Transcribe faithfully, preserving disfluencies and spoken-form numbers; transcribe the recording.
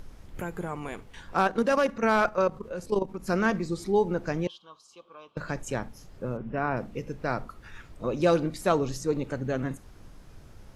программы. А, ну давай про э, слово пацана, безусловно, конечно, все про это хотят. Э, да, это так. Я уже написала уже сегодня, когда она